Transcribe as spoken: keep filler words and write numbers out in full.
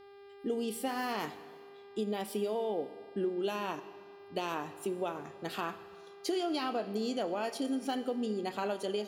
ลุอิซาอินาซิโอลูลาดาซิวานะคะชื่อยาวๆแบบนี้แต่ว่าชื่อสั้นๆก็มีนะคะเราจะเรียก